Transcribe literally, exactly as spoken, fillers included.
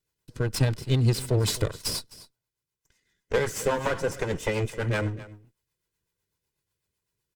per attempt in his four starts. There's so much that's going to change for him.